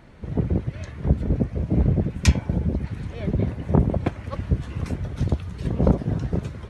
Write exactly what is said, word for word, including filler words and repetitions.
Ayan.